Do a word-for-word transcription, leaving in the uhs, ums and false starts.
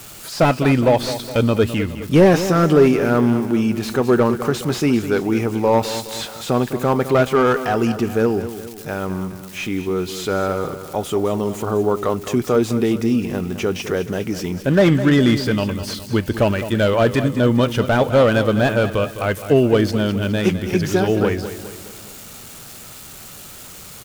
sadly lost another Hugh. Yeah, sadly, um, we discovered on Christmas Eve that we have lost Sonic the Comic letterer Ellie DeVille. Um, she was uh, also well known for her work on two thousand A D and the Judge Dredd magazine. A name really synonymous with the comic. You know, I didn't know much about her, I never met her, but I've always known her name because exactly. It was always